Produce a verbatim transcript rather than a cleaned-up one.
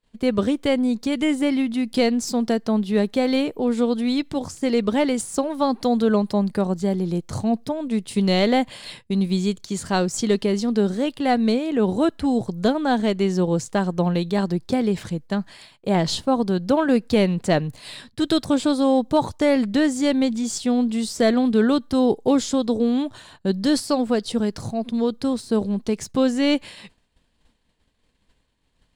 britanniques et des élus du Kent sont attendus à Calais aujourd'hui pour célébrer les cent vingt ans de l'entente cordiale et les trente ans du tunnel. Une visite qui sera aussi l'occasion de réclamer le retour d'un arrêt des Eurostars dans les gares de Calais-Fréthun et Ashford dans le Kent. Tout autre chose au Portel, deuxième édition du Salon de l'Auto au Chaudron. deux cents voitures et trente motos seront exposées.